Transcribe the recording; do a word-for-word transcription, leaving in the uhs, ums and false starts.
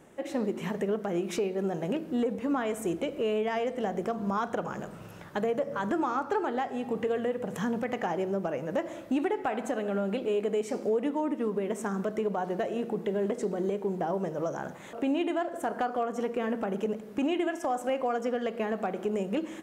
ലക്ഷം വിദ്യാർത്ഥികൾ പരീക്ഷ എഴുതുന്നുണ്ടെങ്കിൽ ലഭ്യമായ സീറ്റ് ഏഴായിരത്തിലധികം മാത്രമാണ്. അതായത് അത് മാത്രമല്ല ഈ കുട്ടികളുടെ ഒരു പ്രധാനപ്പെട്ട കാര്യം എന്ന് പറയുന്നത്, ഇവിടെ പഠിച്ചിറങ്ങണമെങ്കിൽ ഏകദേശം ഒരു കോടി രൂപയുടെ സാമ്പത്തിക ബാധ്യത ഈ കുട്ടികളുടെ ചുമലിലേക്ക് ഉണ്ടാവും എന്നുള്ളതാണ്. പിന്നീട് ഇവർ സർക്കാർ കോളേജിലൊക്കെയാണ് പഠിക്കുന്നത്, പിന്നീട് ഇവർ സ്വാശ്രയ കോളേജുകളിലൊക്കെയാണ് പഠിക്കുന്നതെങ്കിൽ